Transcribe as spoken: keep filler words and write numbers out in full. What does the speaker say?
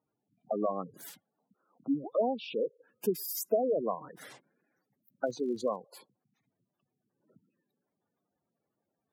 alive. We worship to stay alive as a result.